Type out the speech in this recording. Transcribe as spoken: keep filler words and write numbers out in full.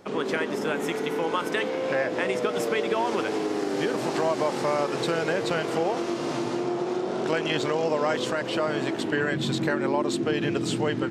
A couple of changes to that sixty-four Mustang, yeah. And he's got the speed to go on with it. Beautiful drive off uh, the turn there, turn four. Glenn using all the racetrack, showing his experience, just carrying a lot of speed into the sweep.